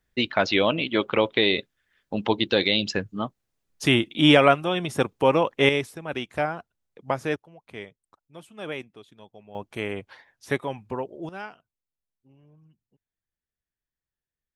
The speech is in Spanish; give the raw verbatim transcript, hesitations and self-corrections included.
dedicación y yo creo que un poquito de game sense, ¿no? Sí, y hablando de míster Poro, este marica va a ser como que, no es un evento, sino como que se compró una, un-